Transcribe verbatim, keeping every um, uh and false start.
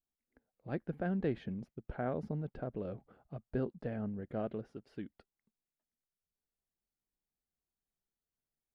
Like the foundations, the pals on the tableau are built down regardless of suit.